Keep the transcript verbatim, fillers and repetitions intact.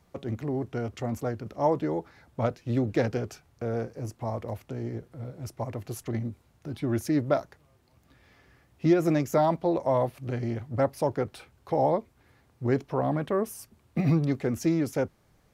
not include the translated audio, but you get it uh, as part of the uh, as part of the stream that you receive back. Here's an example of the WebSocket call with parameters. You can see you set